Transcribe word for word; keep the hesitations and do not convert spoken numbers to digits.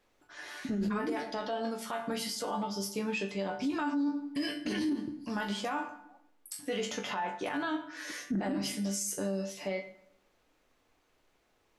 Mhm. Aber die hat, hat dann gefragt, möchtest du auch noch systemische Therapie machen? Meinte ich, ja, würde ich total gerne. Mhm. Ähm, ich finde das äh, Feld